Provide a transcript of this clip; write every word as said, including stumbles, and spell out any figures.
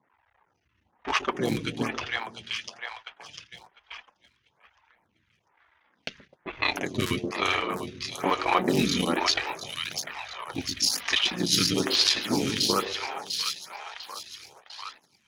Пушка прямо готовит, прямо готовит, прямо готовит, прямо готовит. Такой вот, э, вот локомотив называется. тысяча девятьсот двадцать седьмого года.